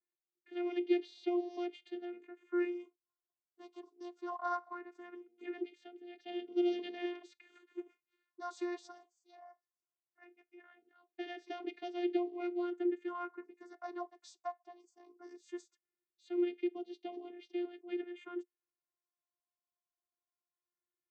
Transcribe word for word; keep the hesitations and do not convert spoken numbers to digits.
And I want to give so much to them for free. Making me feel awkward if they're giving me something I can't even ask. No, seriously, yeah. Right behind now. And it's not because I don't want them to feel awkward, because I don't expect anything, but it's just so many people just don't understand, like, wait a minute, Sean.